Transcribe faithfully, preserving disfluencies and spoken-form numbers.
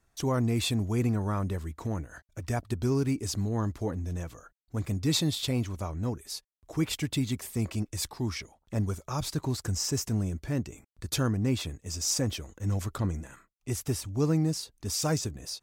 To our nation waiting around every corner, adaptability is more important than ever. When conditions change without notice, quick strategic thinking is crucial. And with obstacles consistently impending, determination is essential in overcoming them. It's this willingness, decisiveness,